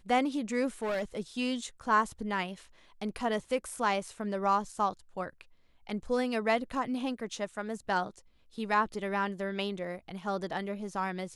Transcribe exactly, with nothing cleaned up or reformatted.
Then he drew forth a huge clasp knife and cut a thick slice from the raw salt pork, and pulling a red cotton handkerchief from his belt, he wrapped it around the remainder and held it under his arm as